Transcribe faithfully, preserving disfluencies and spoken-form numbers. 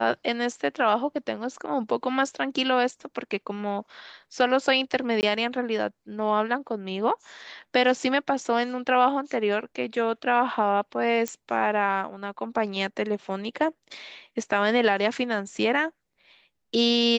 verdad, en este trabajo que tengo es como un poco más tranquilo esto porque como solo soy intermediaria, en realidad no hablan conmigo, pero sí me pasó en un trabajo anterior que yo trabajaba pues para una compañía telefónica, estaba en el área financiera.